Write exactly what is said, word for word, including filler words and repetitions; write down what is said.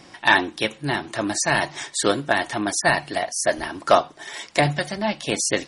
อ่างเก็บน้ำธรรมชาติสวนป่าธรรมชาติและสนามกอล์ฟการพัฒนาเขตเศรษฐ